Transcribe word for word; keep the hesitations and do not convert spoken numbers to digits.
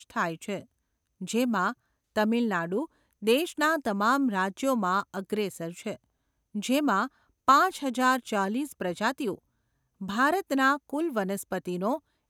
થાય છે, જેમાં તમિલનાડુ દેશના તમામ રાજ્યોમાં અગ્રેસર છે, જેમાં પાંચ હજાર ચાલીસ પ્રજાતિઓ ભારતના કુલ વનસ્પતિનો